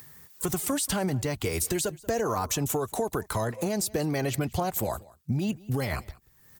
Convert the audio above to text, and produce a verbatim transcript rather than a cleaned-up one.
For the first time in decades, there's a better option for a corporate card and spend management platform. Meet Ramp.